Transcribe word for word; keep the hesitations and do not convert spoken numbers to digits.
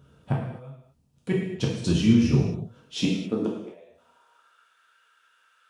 However, just as usual, she